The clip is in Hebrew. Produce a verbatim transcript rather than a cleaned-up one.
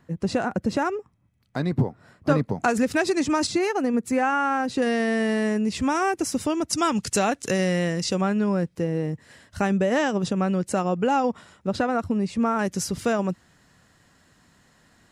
אתה, ש... אתה שם? אני פה, טוב, אני פה. אז לפני שנשמע שיר, אני מציעה שנשמע את הסופרים עצמם קצת. שמענו את חיים באר ושמענו את שרה בלאו, ועכשיו אנחנו נשמע את הסופר